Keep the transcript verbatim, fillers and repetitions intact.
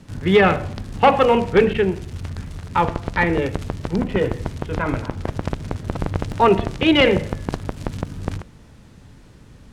Wir hoffen und wünschen auf eine gute Zusammenarbeit. Und Ihnen